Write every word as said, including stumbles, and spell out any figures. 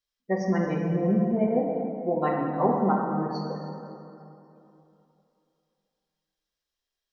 dass man den Mund hält, wo man ihn aufmachen müsste.